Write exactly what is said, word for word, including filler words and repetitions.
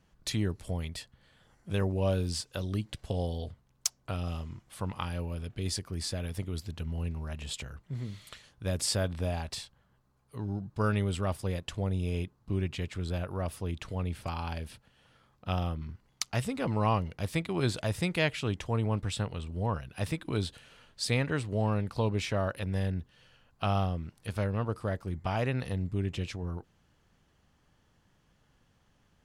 to your point, there was a leaked poll um, from Iowa that basically said, I think it was the Des Moines Register, mm-hmm. that said that Bernie was roughly at twenty-eight, Buttigieg was at roughly twenty-five. Um, I think I'm wrong. I think it was, I think actually twenty-one percent was Warren. I think it was Sanders, Warren, Klobuchar, and then, um, if I remember correctly, Biden and Buttigieg were